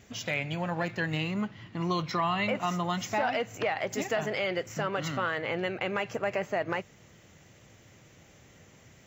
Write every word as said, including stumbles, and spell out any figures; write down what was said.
Day, and you want to write their name in a little drawing it's on the lunch bag? So it's yeah, it just yeah. doesn't end. It's so much mm-hmm. fun, and then and my kid, like I said, my